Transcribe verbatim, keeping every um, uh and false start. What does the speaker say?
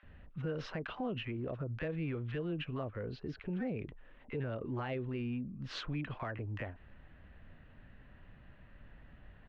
The psychology of a bevy of village lovers is conveyed in a lively, sweethearting dance.